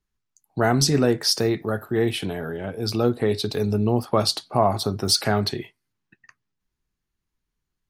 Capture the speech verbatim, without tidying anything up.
Ramsey Lake State Recreation Area is located in the northwest part of this county.